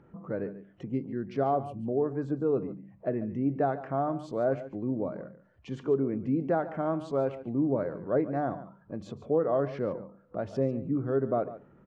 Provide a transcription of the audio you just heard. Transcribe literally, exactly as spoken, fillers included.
credit to get your jobs more visibility at Indeed.com slash Blue Wire. Just go to Indeed.com slash Blue Wire right now and support our show by saying you heard about